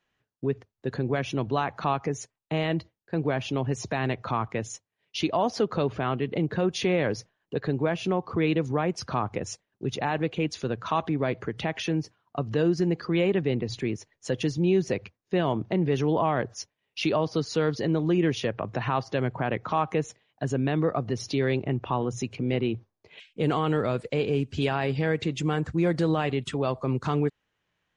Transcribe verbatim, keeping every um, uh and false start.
with the Congressional Black Caucus and Congressional Hispanic Caucus. She also co-founded and co-chairs the Congressional Creative Rights Caucus, which advocates for the copyright protections of those in the creative industries, such as music, film, and visual arts. She also serves in the leadership of the House Democratic Caucus as a member of the Steering and Policy Committee. In honor of A A P I Heritage Month, we are delighted to welcome Congresswoman